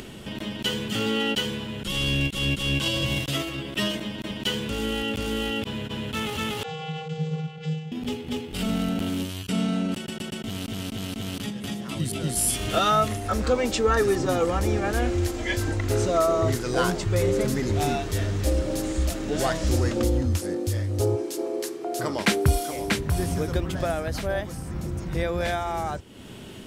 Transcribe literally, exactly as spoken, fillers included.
Um, I'm coming to ride with uh, Ronnie Renner. Okay. So, I don't need to pay anything. Really uh, yeah. Watch the way we use it. Yeah. Come on, come on. Welcome to Polaris Raceway. Here we are.